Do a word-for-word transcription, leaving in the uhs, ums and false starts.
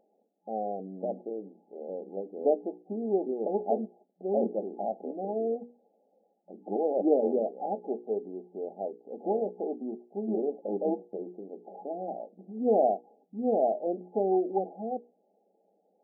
Um, that big, uh, like a... That's a few of the open spaces. No... Agoraphobia. Yeah, yeah, acrophobia is your height. Agoraphobia is free of open spaces of crowd. Yeah, yeah, and so what happens...